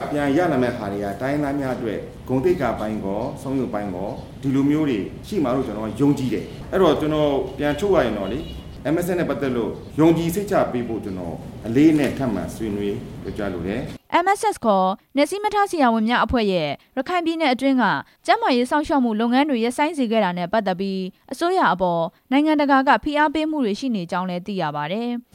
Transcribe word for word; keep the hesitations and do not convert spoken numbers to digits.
ပြန်ရလာမဲ့ခါတွေကတိုင်းသားများအတွက်ဂုဏ်သိက္ခာပိုင်းကောဆုံးယုတ်ပိုင်းကောဒီလိုမျိုးတွေရှိမှလို့ကျွန်တော်ယုံကြည်တယ်အဲ့တော့ကျွန်တော်ပြန်ထုတ်ရရင်တော့လေ M S N နဲ့ပတ်သက်လို့ယုံကြည်စိတ်ချပေးဖို့ကျွန်တော်အလေးနဲ့ထပ်မံဆွေးနွေးပြောကြားလိုတယ် M S S ခေါ်နေစီမထဆရာဝန်များအဖွဲ့ရဲ့ရခိုင်ပြည်နယ်အတွင်းကကျန်းမာရေးစောင့်ရှောက်မှုလုပ်ငန်းတွေရပ်ဆိုင်းစေခဲ့တာနဲ့ပတ်သက်ပြီးအစိုးရအပေါ်နိုင်ငံတကာကဖိအားပေးမှုတွေရှိနေကြောင်းလည်းသိရပါတယ်